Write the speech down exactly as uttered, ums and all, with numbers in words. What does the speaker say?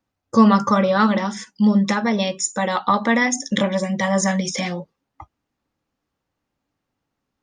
Com a coreògraf muntà ballets per a òperes representades al Liceu.